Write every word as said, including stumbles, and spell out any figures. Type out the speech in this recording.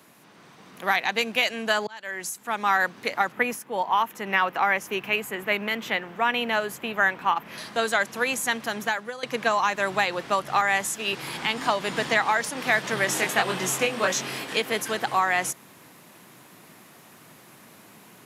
Right. I've been getting the letters from our our preschool often now with R S V cases. They mention runny nose, fever, and cough. Those are three symptoms that really could go either way with both R S V and COVID, but there are some characteristics that would distinguish if it's with R S V.